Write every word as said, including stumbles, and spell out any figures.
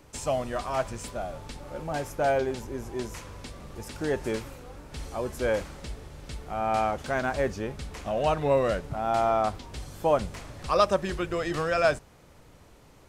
sound, your artist style? Well, my style is, is, is, is creative. I would say uh, kind of edgy. And one more word. Uh, fun. A lot of people don't even realize